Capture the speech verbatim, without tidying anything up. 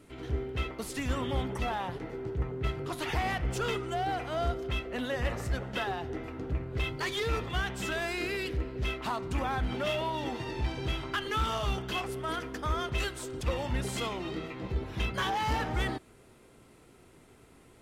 but still won't cry. Cause I had true love and let it slip by. Now you might say, how do I know? I know cause my conscience told me so. Now every